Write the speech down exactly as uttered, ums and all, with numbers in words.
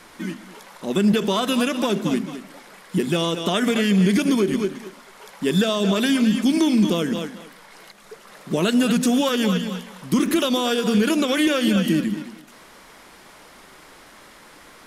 അവന്റെ പാത നിരപ്പാക്കുവിൻ. എല്ലാ താഴ്വരയും നികന്നു വരും, എല്ലാ മലയും കുന്നും താഴും. വളഞ്ഞത് ചൊവ്വായും ദുർഘടമായത് നിരന്ന വഴിയായും തീരും.